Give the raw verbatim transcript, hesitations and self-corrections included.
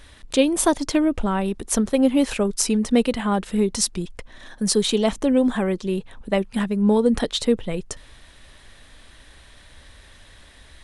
Jane started to reply, but something in her throat seemed to make it hard for her to speak, and so she left the room hurriedly without having more than touched her plate.